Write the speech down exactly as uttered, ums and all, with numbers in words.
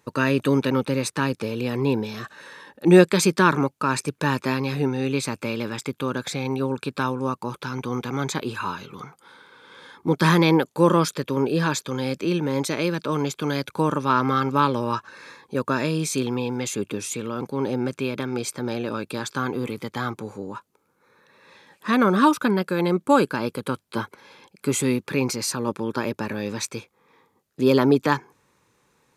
joka ei tuntenut edes taiteilijan nimeä, nyökkäsi tarmokkaasti päätään ja hymyili säteilevästi tuodakseen julkitaulua kohtaan tuntemansa ihailun. Mutta hänen korostetun ihastuneet ilmeensä eivät onnistuneet korvaamaan valoa, joka ei silmiimme syty silloin, kun emme tiedä, mistä meille oikeastaan yritetään puhua. Hän on hauskan näköinen poika, eikö totta? Kysyi prinsessa lopulta epäröivästi. Vielä mitä?